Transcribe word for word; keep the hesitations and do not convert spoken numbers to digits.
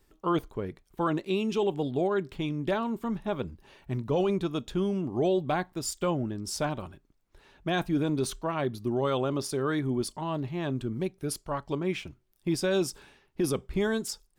earthquake, for an angel of the Lord came down from heaven, and going to the tomb rolled back the stone and sat on it. Matthew then describes the royal emissary who was on hand to make this proclamation. He says, "His appearance